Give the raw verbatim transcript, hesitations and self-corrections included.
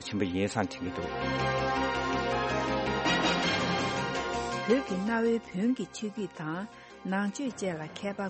全部예산팀에도 그게 나의 변기 측이다 난주제라 개발